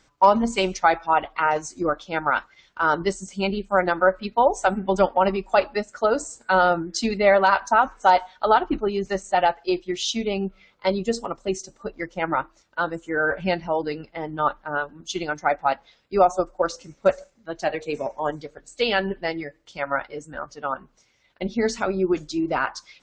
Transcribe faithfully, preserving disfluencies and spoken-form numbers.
on the same tripod as your camera. Um, this is handy for a number of people. Some people don't want to be quite this close um, to their laptop, but a lot of people use this setup if you're shooting and you just want a place to put your camera um, if you're hand-holding and not um, shooting on tripod. You also, of course, can put the tether cable on different stand than your camera is mounted on. And here's how you would do that.